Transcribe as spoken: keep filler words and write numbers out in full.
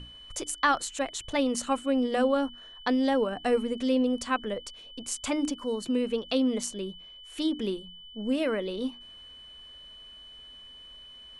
Its outstretched planes hovering lower and lower over the gleaming tablet, its tentacles moving aimlessly, feebly, wearily.